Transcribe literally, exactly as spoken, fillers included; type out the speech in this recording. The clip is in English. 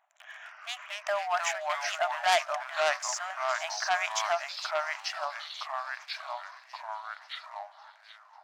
Later watch watch apply apply soon encourage health encourage health encourage health encourage health